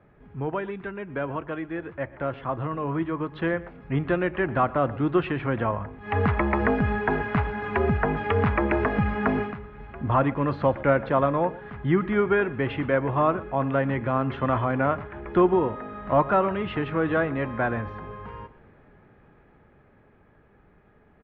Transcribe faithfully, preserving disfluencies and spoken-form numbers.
Mobile internet ব্যবহারকারীদের একটা সাধারণ অভিযোগ হচ্ছে ইন্টারনেটের ডাটা দ্রুত শেষ হয়ে যাওয়া। ভারী কোনো সফটওয়্যার চালানো, ইউটিউবের বেশি ব্যবহার, অনলাইনে গান শোনা হয় না, তবুও অকারণেই শেষ হয়ে যায় নেট ব্যালেন্স।